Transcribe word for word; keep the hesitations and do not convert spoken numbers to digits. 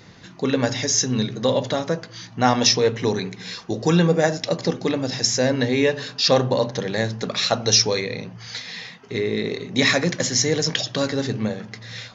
كل ما هتحس ان الاضاءه بتاعتك ناعمه شويه بلورنج، وكل ما بعدت اكتر كل ما هتحسها ان هي شارب اكتر، اللي هي تبقى حاده شويه يعني. دي حاجات اساسيه لازم تحطها كده في دماغك.